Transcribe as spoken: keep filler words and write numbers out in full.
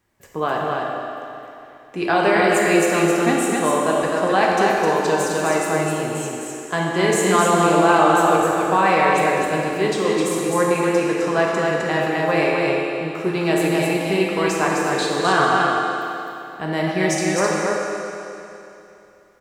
blood. The other is based on the principle that the collective goal justifies the means, and this not only allows but requires that the individual be subordinated to the collective in every way, including as a guinea pig or sacrificial lamb. And then here's to your